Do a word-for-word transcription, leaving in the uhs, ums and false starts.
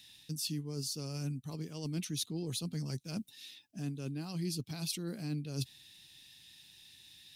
since he was uh, in probably elementary school or something like that. And uh, now he's a pastor and uh,